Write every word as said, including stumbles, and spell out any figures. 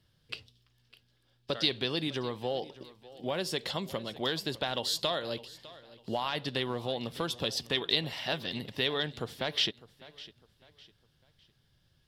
But the ability to revolt, why does it come from? Like, where's this battle start? Like, why did they revolt in the first place? If they were in heaven, if they were in perfection,